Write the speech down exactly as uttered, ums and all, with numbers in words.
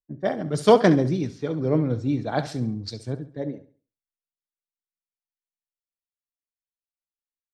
فعلًا، بس هو كان لذيذ، سياق درامي لذيذ عكس المسلسلات التانية.